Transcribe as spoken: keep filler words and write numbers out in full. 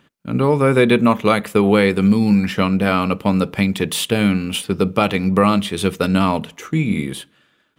and although they did not like the way the moon shone down upon the painted stones through the budding branches of the gnarled trees,